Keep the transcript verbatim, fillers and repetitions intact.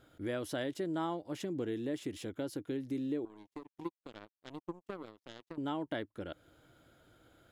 वेवसायाचें नांव अशें बरयल्ल्या शीर्शका सकयल दिल्ले ओळीचेर क्लिक करात आनी तुमच्या वेवसायाचें नांव टाइप करात.